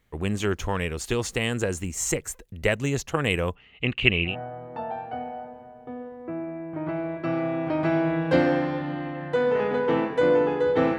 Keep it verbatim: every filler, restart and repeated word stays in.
The Windsor tornado still stands as the sixth deadliest tornado in Canadian.